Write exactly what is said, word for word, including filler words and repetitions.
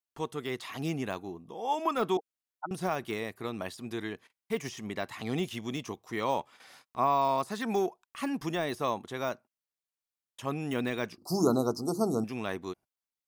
포토계의 장인이라고 너무나도 감사하게 그런 말씀들을 해 주십니다. 당연히 기분이 좋고요. 어 사실 뭐 한 분야에서 제가 전 연예가 중 구 연예가 중에 현 연중 라이브